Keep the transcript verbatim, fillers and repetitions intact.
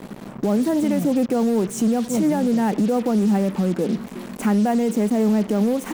원산지를 속일 경우 징역 칠 년이나 일억 원 이하의 벌금, 잔반을 재사용할 경우